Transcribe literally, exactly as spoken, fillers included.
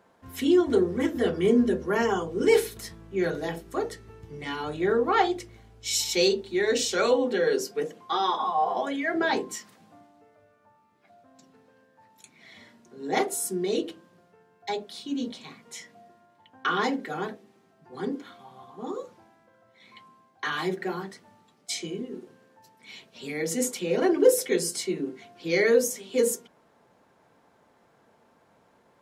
Feel the rhythm in the ground. Lift your left foot, now your right. Shake your shoulders with all your might. Let's make a kitty cat. I've got one paw. I've got two. Here's his tail and whiskers too. Here's his